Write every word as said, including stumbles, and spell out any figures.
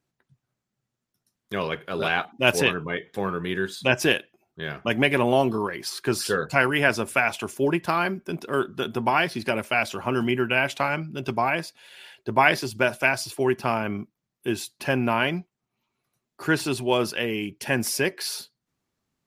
No, like a lap. That's four hundred it. four hundred meters. That's it. Yeah. Like make it a longer race because sure. Tyree has a faster forty time than or the, Tobias. He's got a faster one hundred meter dash time than Tobias. Tobias's best, fastest forty time is ten nine. Chris's was a ten six.